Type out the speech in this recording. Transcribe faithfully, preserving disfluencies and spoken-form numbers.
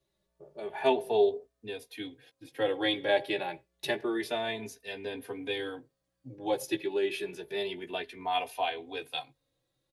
of helpfulness to just try to rein back in on temporary signs, and then from there, what stipulations, if any, we'd like to modify with them.